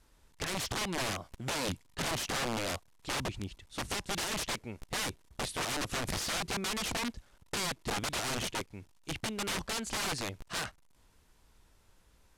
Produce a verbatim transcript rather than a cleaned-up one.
Kein Strom mehr. Wie? Kein Strom mehr. Glaube ich nicht. Sofort wieder einstecken. Hey, bist du einer vom Facility Management? Bitte wieder einstecken. Ich bin dann auch ganz leise. Ha!